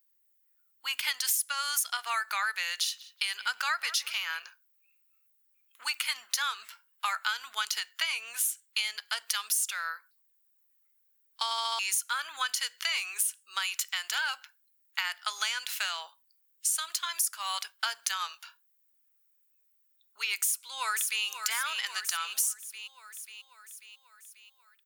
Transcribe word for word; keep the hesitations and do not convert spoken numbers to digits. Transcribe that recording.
We can dispose of our garbage in a garbage can. We can dump our unwanted things in a dumpster. All these unwanted things might end up at a landfill, sometimes called a dump. We explored being down in the dumps